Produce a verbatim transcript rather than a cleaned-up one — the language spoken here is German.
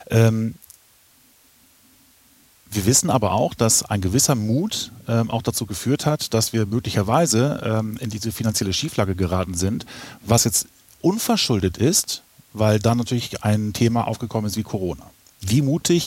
Ähm, wir wissen aber auch, dass ein gewisser Mut ähm, auch dazu geführt hat, dass wir möglicherweise ähm, in diese finanzielle Schieflage geraten sind, was jetzt unverschuldet ist, weil dann natürlich ein Thema aufgekommen ist wie Corona. Wie mutig